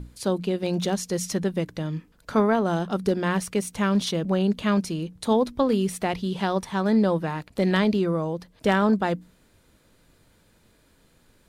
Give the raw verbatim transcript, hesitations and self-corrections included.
So giving justice to the victim. Corella of Damascus Township, Wayne County, told police that he held Helen Novak, the ninety-year-old, down by